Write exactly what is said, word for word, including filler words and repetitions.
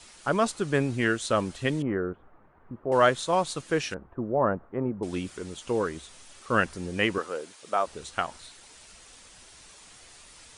I must have been here some ten years before I saw sufficient to warrant any belief in the stories current in the neighborhood about this house.